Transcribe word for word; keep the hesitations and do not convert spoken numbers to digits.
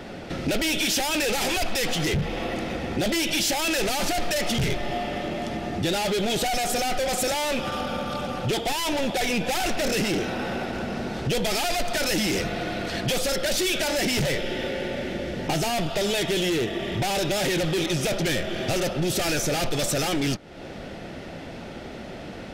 नबी की शान रहमत देखिए, नबी की शान राफत देखिए। जनाब मूसा अलैहिस्सलातु वस्सलाम जो कौम उनका इनकार कर रही है, जो बगावत कर रही है, जो सरकशी कर रही है, अजाब टलने के लिए बारगाह रब्बुल इज्जत में हजरत मूसा अलैहिस्सलातु वस्सलाम